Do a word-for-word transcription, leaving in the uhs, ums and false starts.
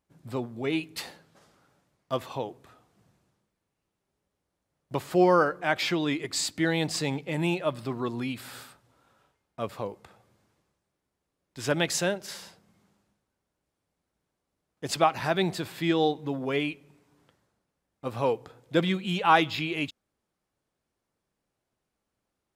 the weight of hope before actually experiencing any of the relief of hope. Does that make sense? It's about having to feel the weight of hope. W E I G H